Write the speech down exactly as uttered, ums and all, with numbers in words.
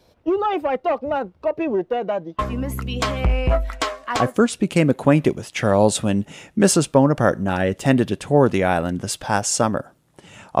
You know, if I talk now, Copy will tell Daddy. You misbehave. I first became acquainted with Charles when Missus Bonaparte and I attended a tour of the island this past summer.